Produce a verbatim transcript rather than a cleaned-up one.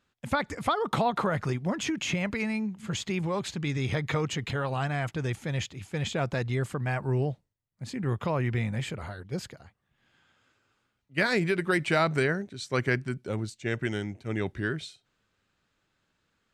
In fact, if I recall correctly, weren't you championing for Steve Wilks to be the head coach at Carolina after they finished? He finished out that year for Matt Rule. I seem to recall you being, they should have hired this guy. Yeah, he did a great job there, just like I did. I was championing Antonio Pierce.